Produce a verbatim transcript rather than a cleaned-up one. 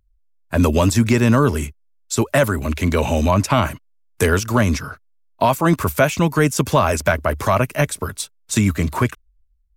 And the ones who get in early so everyone can go home on time. There's Grainger, offering professional-grade supplies backed by product experts so you can quickly